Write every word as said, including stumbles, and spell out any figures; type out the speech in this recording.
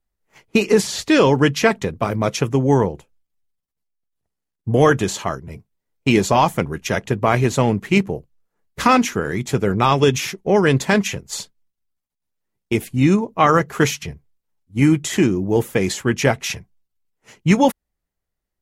He is still rejected by much of the world. More disheartening, he is often rejected by his own people, contrary to their knowledge or intentions. If you are a Christian, you too will face rejection. You will